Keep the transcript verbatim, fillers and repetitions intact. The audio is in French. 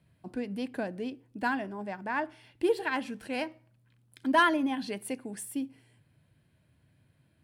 on peut décoder dans le non-verbal. Puis je rajouterais dans l'énergétique aussi.